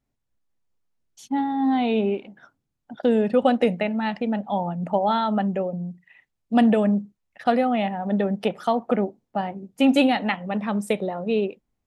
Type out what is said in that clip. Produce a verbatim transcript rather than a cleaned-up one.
ใช่คือทุกคนตื่นเต้นมากที่มันออนเพราะว่ามันโดนมันโดนเขาเรียกว่าไงคะมันโดนเก็บเข้ากรุไปจริงๆอ่ะหนังมันทำเสร็จแล้วพี่